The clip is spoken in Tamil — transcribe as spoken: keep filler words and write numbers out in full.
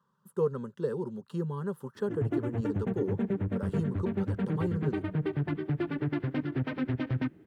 டோர்னமெண்ட்ல ஒரு முக்கியமான ஃபுட் ஷாட் அடிக்க வேண்டியிருந்தப்போ ரஹீமுக்கு பதட்டமா இருந்தது.